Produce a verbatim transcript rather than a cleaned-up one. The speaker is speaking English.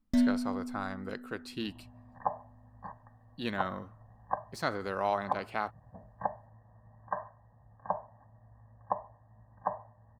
discuss all the time that critique, you know, it's not that they're all anti-cap.